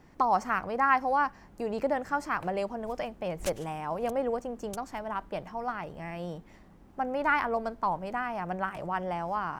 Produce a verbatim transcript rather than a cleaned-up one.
ต่อฉากไม่ได้เพราะว่าอยู่ดีก็เดินเข้าฉากมาเร็วเพราะนึกว่าตัวเองเปลี่ยนเสร็จแล้วยังไม่รู้ว่าจริงๆต้องใช้เวลาเปลี่ยนเท่าไหร่ไงมันไม่ได้อารมณ์มันต่อไม่ได้อะมันหลายวันแล้วอะ